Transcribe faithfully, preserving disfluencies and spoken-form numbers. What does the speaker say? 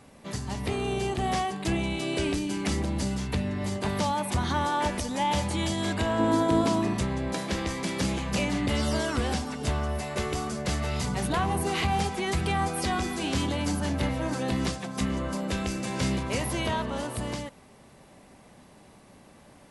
I feel that grief. I force my heart to let you go. Indifferent. As long as you hate, you've got strong feelings. Indifferent is the opposite.